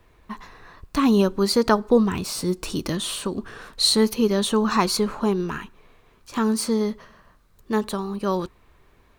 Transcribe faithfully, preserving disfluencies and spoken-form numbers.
但也不是都不买实体的书，实体的书还是会买，像是那种有